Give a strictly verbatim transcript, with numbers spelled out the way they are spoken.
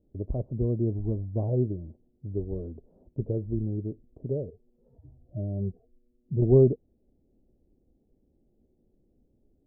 the possibility of reviving the Word, because we need it today. And the Word